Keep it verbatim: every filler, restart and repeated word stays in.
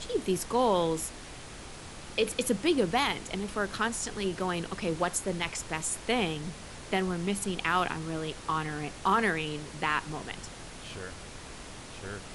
achieve these goals, it's it's a big event. And if we're constantly going, okay, what's the next best thing, then we're missing out on really honoring honoring that moment. Sure, sure.